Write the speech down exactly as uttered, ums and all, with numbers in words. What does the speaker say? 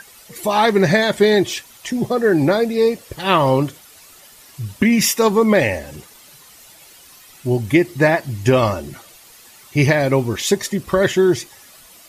five and a half inch, two hundred ninety-eight pound beast of a man will get that done. He had over sixty pressures